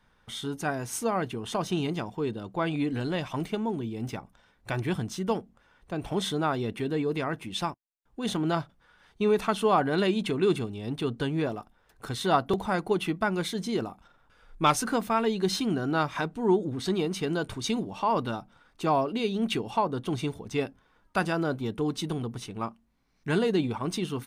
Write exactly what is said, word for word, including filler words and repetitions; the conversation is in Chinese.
是在四二九绍兴演讲会的关于人类航天梦的演讲，感觉很激动，但同时呢也觉得有点沮丧。为什么呢？因为他说啊，人类一九六九年就登月了，可是啊都快过去半个世纪了，马斯克发了一个性能呢还不如五十年前的土星五号的叫猎鹰九号的重型火箭，大家呢也都激动的不行了。人类的宇航技术